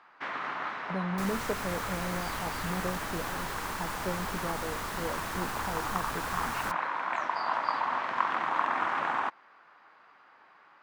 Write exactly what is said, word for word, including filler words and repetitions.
The municipal area of Middlefield has grown together through a two-part occupation.